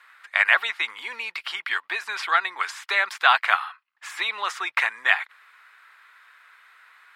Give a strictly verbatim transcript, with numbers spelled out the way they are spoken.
and everything you need to keep your business running with Stamps dot com. Seamlessly connect.